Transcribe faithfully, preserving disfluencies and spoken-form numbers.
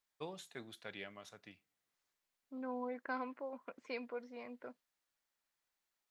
dos te gustaría más a ti? No, el campo, cien por ciento.